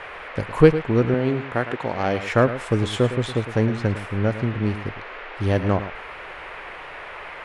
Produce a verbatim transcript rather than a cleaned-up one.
The quick, glittering, practical eye, sharp for the surface of things and for nothing beneath it, he had not.